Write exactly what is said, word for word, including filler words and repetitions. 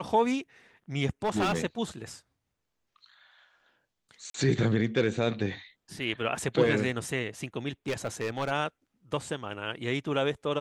hobby, mi esposa Dime. hace puzzles. Sí, también interesante. Sí, pero hace puzzles Pero, de, no sé, cinco mil piezas, se demora dos semanas, y ahí tú la ves todos